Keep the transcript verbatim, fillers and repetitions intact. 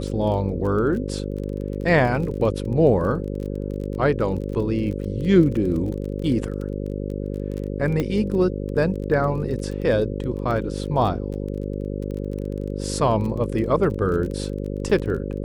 long words. And what's more, I don't believe you do either." And the eaglet bent down its head to hide a smile. Some of the other birds tittered